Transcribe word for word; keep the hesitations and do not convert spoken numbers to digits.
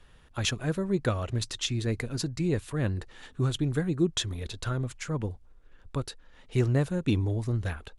I shall ever regard Mister Cheesacre as a dear friend who has been very good to me at a time of trouble, but he'll never be more than that.